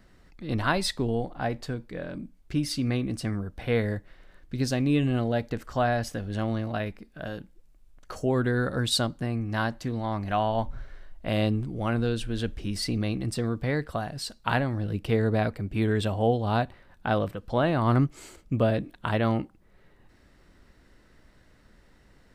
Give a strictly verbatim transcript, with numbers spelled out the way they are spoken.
In high school, I took uh, P C maintenance and repair because I needed an elective class that was only like a quarter or something, not too long at all. And one of those was a P C maintenance and repair class. I don't really care about computers a whole lot. I love to play on them, but I don't